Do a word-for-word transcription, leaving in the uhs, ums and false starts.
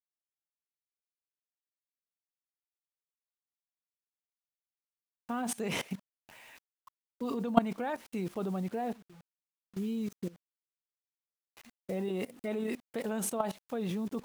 Ah, sei. O, o do Minecraft? Foi do Minecraft? Isso. Ele, ele lançou, acho que foi junto